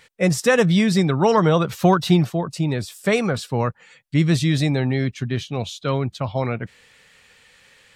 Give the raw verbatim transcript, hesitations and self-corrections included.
Instead of using the roller mill that fourteen fourteen is famous for, Viva's using their new traditional stone Tahona.